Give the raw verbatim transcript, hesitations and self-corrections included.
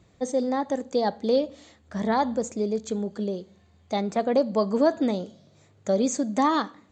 असेल ना तर ते आपले घरात बसलेले चिमुकले त्यांच्याकडे बघवत नाही तरीसुद्धा